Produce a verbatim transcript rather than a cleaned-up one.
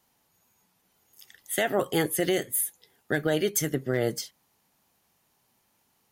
Several incidents related to the bridge.